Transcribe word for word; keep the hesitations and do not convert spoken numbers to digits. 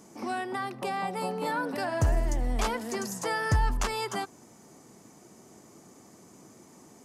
We're not getting younger. If you still